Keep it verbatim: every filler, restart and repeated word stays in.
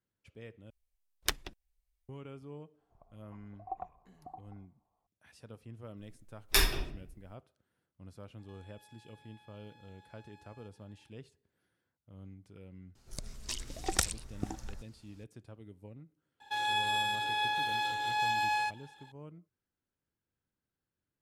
spät, ne? Oder so. Ähm, und ich hatte auf jeden Fall am nächsten Tag Schmerzen gehabt. Und es war schon so herbstlich auf jeden Fall. Äh, kalte Etappe, das war nicht schlecht. Und ähm, habe ich dann letztendlich die letzte Etappe gewonnen. Aber was der Titel, dann ist der Dritter Maurice Falles geworden.